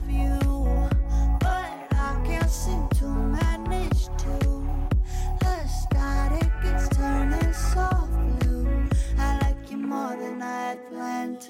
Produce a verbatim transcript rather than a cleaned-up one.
More than I had planned to.